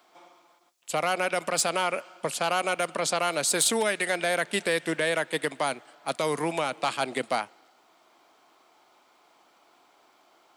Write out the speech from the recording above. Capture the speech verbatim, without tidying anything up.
sarana dan prasarana, prasarana dan prasarana sesuai dengan daerah kita, yaitu daerah kegempaan atau rumah tahan gempa.